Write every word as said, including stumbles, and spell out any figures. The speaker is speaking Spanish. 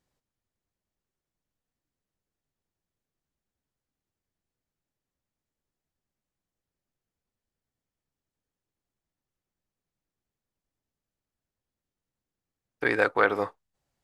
Estoy de acuerdo.